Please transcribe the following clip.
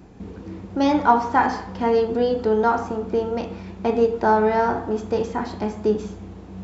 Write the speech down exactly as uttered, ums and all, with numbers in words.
men of such calibre do not simply make editorial mistakes such as this